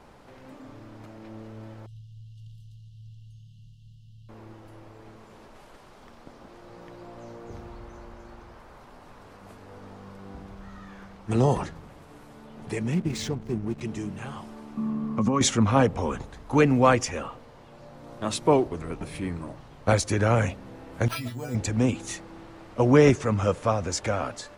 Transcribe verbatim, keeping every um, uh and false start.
My lord, there may be something we can do now. A voice from High Point, Gwyn Whitehill. I spoke with her at the funeral. As did I, and she's willing to meet. Away from her father's guards.